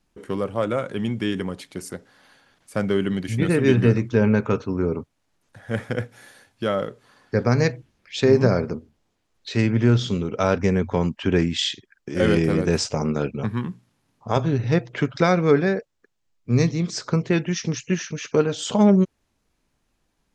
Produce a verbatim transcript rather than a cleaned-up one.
yapıyorlar hala emin değilim açıkçası. Sen de öyle mi düşünüyorsun Birebir bilmiyorum. dediklerine katılıyorum. Ya, Ya ben hep hı şey hı. derdim. Şey biliyorsundur, Ergenekon, Türeyiş e, Evet, evet. Hı destanlarını. hı. Abi hep Türkler böyle ne diyeyim sıkıntıya düşmüş düşmüş böyle son